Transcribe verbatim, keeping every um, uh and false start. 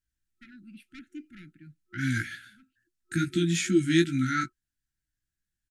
Para esporte próprio. É. Cantor de chuveiro, nada.